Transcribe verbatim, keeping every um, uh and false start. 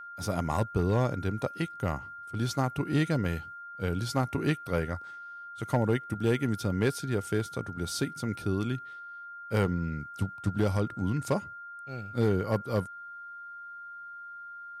altså er meget bedre end dem, der ikke gør. For lige snart du ikke er med, øh, lige snart du ikke drikker, så kommer du ikke, du bliver ikke inviteret med til de her fester, du bliver set som kedelig, øhm, du, du bliver holdt udenfor. Mm. Øh, og, og